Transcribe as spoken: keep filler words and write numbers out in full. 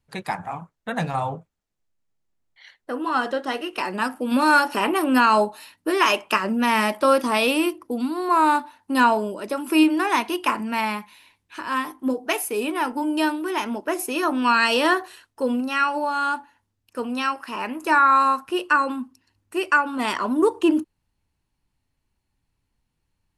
cái cảnh đó rất là ngầu. Đúng rồi, tôi thấy cái cảnh nó cũng ờ, khá là ngầu. Với lại cảnh mà tôi thấy cũng ờ, ngầu ở trong phim đó là cái cảnh mà à, một bác sĩ là quân nhân với lại một bác sĩ ở ngoài á cùng nhau ờ, cùng nhau khám cho cái ông cái ông mà ổng nuốt kim